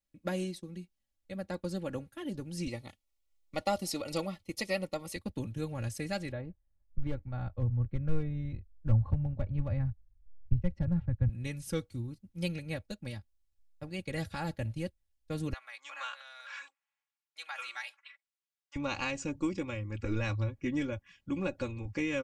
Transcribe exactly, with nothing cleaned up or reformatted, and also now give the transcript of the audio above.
Bay xuống đi. Nếu mà tao có rơi vào đống cát hay đống gì chẳng hạn, mà tao thực sự vẫn sống à, thì chắc chắn là tao vẫn sẽ có tổn thương hoặc là xây xát gì đấy. Việc mà ở một cái nơi đồng không mông quạnh như vậy à, thì chắc chắn là phải cần nên sơ cứu nhanh lên ngay lập tức mày ạ. Tao nghĩ cái đây là khá là cần thiết, cho dù là mày có Nhưng mà đang ờ, nhưng mà gì mày? nhưng mà ai sơ cứu cho mày, mày tự làm hả? Kiểu như là đúng là cần một cái ờ,